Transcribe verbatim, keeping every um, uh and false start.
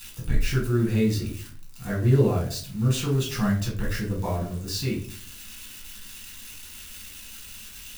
The picture grew hazy. I realized Mercer was trying to picture the bottom of the sea.